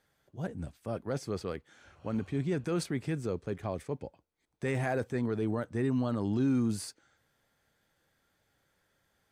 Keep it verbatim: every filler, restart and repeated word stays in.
what in the fuck? The rest of us were like, wanting to puke. Yeah, those three kids, though, played college football. They had a thing where they weren't, they didn't want to lose